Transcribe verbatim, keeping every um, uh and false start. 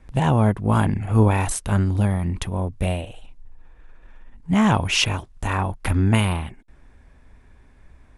Thou art one who hast unlearned to obey. Now shalt thou command.